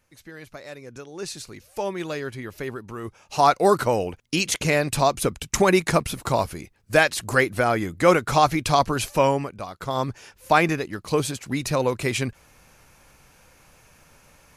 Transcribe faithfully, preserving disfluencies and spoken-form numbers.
Experience by adding a deliciously foamy layer to your favorite brew, hot or cold. Each can tops up to twenty cups of coffee. That's great value. Go to coffee toppers foam dot com. Find it at your closest retail location.